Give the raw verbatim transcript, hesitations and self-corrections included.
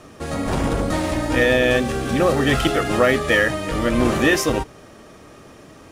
And you know what? We're going to keep it right there. And we're going to move this little